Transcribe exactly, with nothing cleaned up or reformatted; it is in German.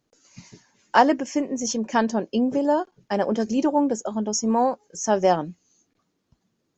Alle befinden sich im Kanton Ingwiller, einer Untergliederung des Arrondissements Saverne.